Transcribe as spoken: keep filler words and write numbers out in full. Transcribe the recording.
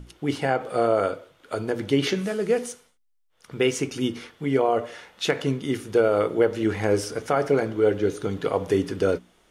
We have uh, a navigation delegate. Basically, we are checking if the web view has a title, and we are just going to update the